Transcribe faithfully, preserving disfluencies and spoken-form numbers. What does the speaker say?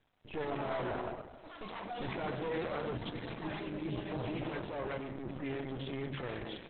Jeremiah, because they are the defense already through free agency and trades.